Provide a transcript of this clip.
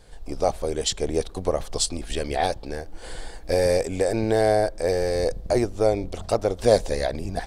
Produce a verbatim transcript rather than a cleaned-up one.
إضافة إلى إشكاليات كبرى في تصنيف جامعاتنا، لأن أيضا بالقدر ذاته يعني نحن